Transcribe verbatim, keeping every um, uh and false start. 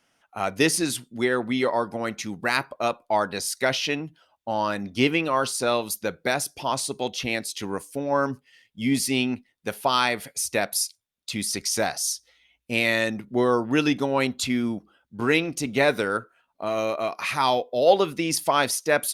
Uh, this is where we are going to wrap up our discussion on giving ourselves the best possible chance to reform using the five steps to success. And we're really going to bring together uh, uh, how all of these five steps